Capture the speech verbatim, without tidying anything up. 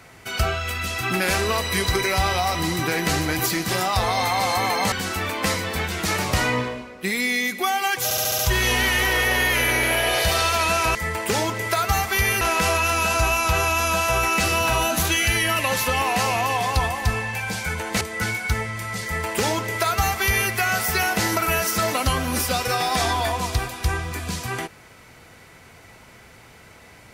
nella più grande immensità di quella scia tutta la vita, sì io lo so, tutta la vita sempre sola non sarò.